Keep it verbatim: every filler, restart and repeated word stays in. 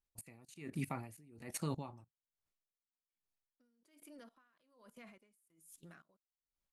想要去的地方，还是有在策划吗？嗯，最近的话，因为我现在还在实习嘛，我